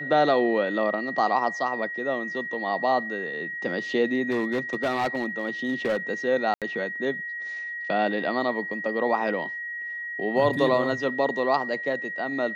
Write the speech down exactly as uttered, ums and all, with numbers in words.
بقى لو لو رنيت على واحد صاحبك كده ونزلتوا مع بعض التمشية دي, دي وجبتوا كده معاكم وانتوا ماشيين شوية تسالي على شوية لب، فللأمانة بتكون تجربة حلوة. وبرضه اكيد لو اه. نازل برضه لوحدك كده تتأمل